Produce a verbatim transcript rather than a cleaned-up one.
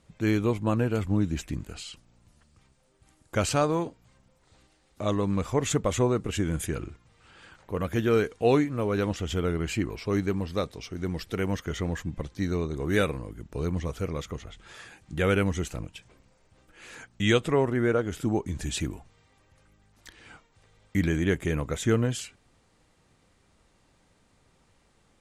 de dos maneras muy distintas. Casado a lo mejor se pasó de presidencial, con aquello de hoy no vayamos a ser agresivos, hoy demos datos, hoy demostremos que somos un partido de gobierno, que podemos hacer las cosas. Ya veremos esta noche. Y otro Rivera que estuvo incisivo. Y le diré que en ocasiones